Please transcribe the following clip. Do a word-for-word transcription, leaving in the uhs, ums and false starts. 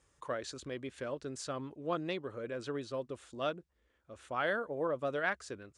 Crisis may be felt in some one neighborhood as a result of flood, of fire, or of other accidents.